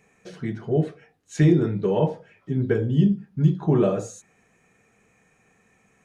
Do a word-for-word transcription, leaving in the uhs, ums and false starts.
Friedhof Zehlendorf in Berlin-Nikolassee.